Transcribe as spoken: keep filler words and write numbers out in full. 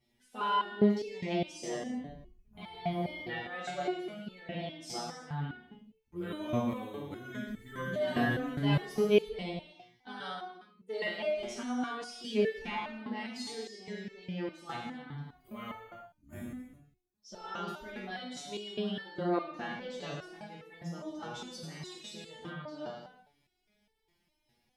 five year grade seven, and then I graduated from here in summer nine. Oh, yeah, that was the big thing. Um, the, at the time I was here, counting masters and everything, there was like nine. Wow, man. So I was pretty much, me and one other girl kind of hitched up, was kind of good friends the whole time. She was a master's student and I was a